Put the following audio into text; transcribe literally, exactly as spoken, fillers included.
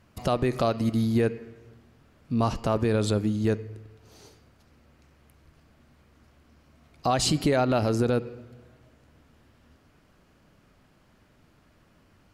महताब कादिरियत, महताब रज़वियत, आशिक़ आला हज़रत